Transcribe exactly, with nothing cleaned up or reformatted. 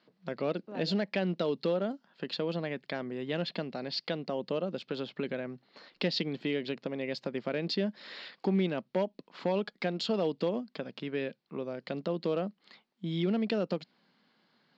D'acord? Vale. És una cantautora, fixeu-vos en aquest canvi, ja no és cantant, és cantautora, després explicarem què significa exactament aquesta diferència. Combina pop, folk, cançó d'autor, que d'aquí ve lo de cantautora, i una mica de tocs.